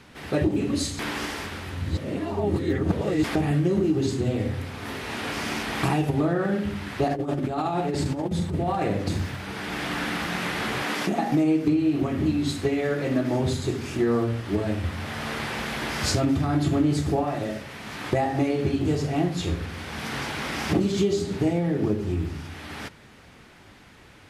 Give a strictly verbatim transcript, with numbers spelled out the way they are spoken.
But he was all over your place, but I knew he was there. I've learned that when God is most quiet, that may be when he's there in the most secure way. Sometimes when he's quiet, that may be his answer. He's just there with you.